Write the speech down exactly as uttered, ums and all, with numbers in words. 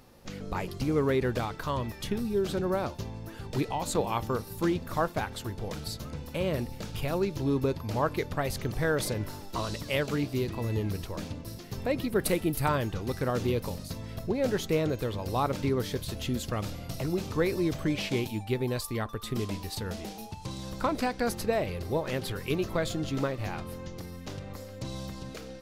by Dealer Rater dot com two years in a row. We also offer free Carfax reports and Kelley Blue Book market price comparison on every vehicle in inventory. Thank you for taking time to look at our vehicles. We understand that there's a lot of dealerships to choose from, and we greatly appreciate you giving us the opportunity to serve you. Contact us today and we'll answer any questions you might have.